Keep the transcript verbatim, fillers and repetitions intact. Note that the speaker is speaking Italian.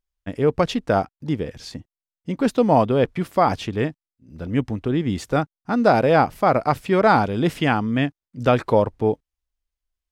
e opacità diversi. In questo modo è più facile, dal mio punto di vista, andare a far affiorare le fiamme dal corpo